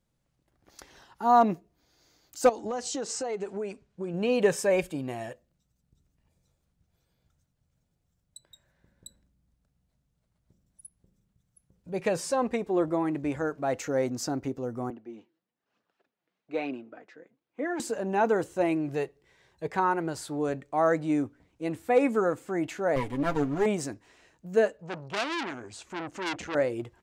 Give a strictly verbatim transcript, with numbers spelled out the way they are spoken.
Um, so let's just say that we, we need a safety net. Because some people are going to be hurt by trade and some people are going to be gaining by trade. Here's another thing that economists would argue in favor of free trade, another reason. The, the gainers from free trade